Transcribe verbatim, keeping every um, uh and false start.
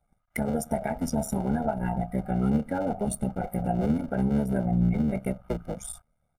Cal destacar que és la segona vegada que Canonical aposta per Catalunya per a un esdeveniment d'aquest tipus.